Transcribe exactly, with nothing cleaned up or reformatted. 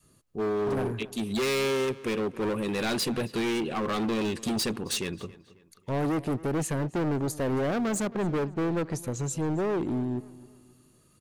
por equis ye, pero por lo general siempre estoy ahorrando el quince por ciento. Oye, qué interesante, me gustaría más aprender de lo que estás haciendo y